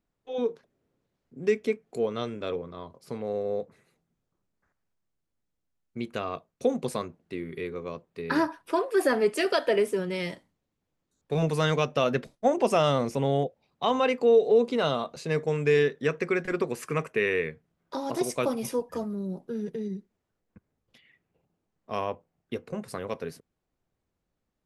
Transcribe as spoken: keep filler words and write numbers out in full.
で結構なんだろうな、その、見た、ポンポさんっていう映画があって、あ、ポンプさんめっちゃ良かったですよね。ポンポさんよかった。で、ポンポさん、その、あんまりこう、大きなシネコンでやってくれてるとこ少なくて、あ、あそこ確帰ってほしかにそうかい。も。うんうん。あ、いや、ポンポさんよかったです。